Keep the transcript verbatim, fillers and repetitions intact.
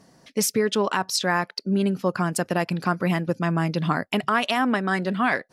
this spiritual, abstract, meaningful concept that I can comprehend with my mind and heart. And I am my mind and heart.